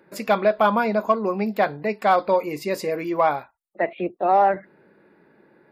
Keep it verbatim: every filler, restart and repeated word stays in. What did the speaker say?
สิกรรมและป่าไม้นครหลวงเวียงจันทน์ได้กล่าวต่อเอเชียเสรีว่า That he thought